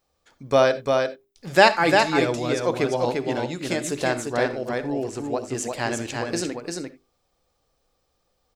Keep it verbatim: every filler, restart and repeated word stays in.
But but that idea, that idea was okay. Was, well, okay, well, you know, you, you can't know, sit down and write all the rules of what is a canon and what isn't. What isn't.